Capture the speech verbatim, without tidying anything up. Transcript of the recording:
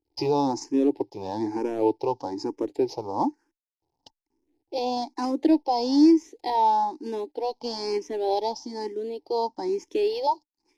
¿Has tenido la oportunidad de viajar a otro país aparte de El Salvador? Eh, a otro país, uh, no, creo que El Salvador ha sido el único país que he ido.